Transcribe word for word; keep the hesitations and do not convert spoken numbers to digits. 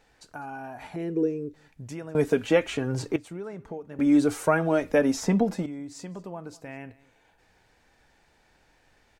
uh, handling, dealing with objections, it's really important that we use a framework that is simple to use, simple to understand,